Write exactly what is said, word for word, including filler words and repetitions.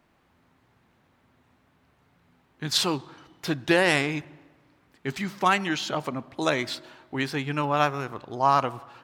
And so today, if you find yourself in a place where you say, you know what, I have a lot of